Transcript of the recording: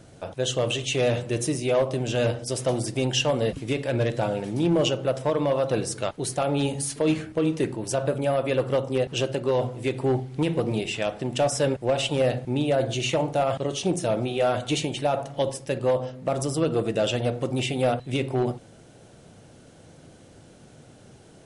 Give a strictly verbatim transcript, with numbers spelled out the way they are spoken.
Weszła w życie decyzja o tym, że został zwiększony wiek emerytalny, mimo że Platforma Obywatelska ustami swoich polityków zapewniała wielokrotnie, że tego wieku nie podniesie, a tymczasem właśnie mija dziesiąta rocznica, mija dziesięć lat od tego bardzo złego wydarzenia, podniesienia wieku